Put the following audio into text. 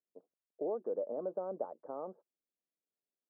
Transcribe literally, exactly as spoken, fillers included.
or go to amazon dot com